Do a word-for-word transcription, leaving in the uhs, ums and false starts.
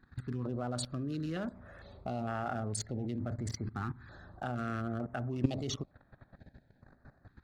Podeu arribar a les famílies, eh, els que vulguin participar. Eh, avui mateix